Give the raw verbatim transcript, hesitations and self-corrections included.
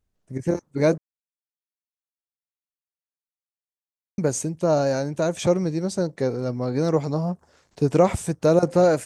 بجد. بس انت يعني انت عارف شرم دي مثلا ك... لما جينا رحناها تتراح في التلات في